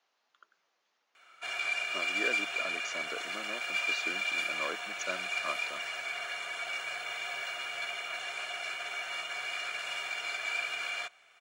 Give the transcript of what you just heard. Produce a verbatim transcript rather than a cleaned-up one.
Maria liebt Alexander immer noch und versöhnt ihn erneut mit seinem Vater.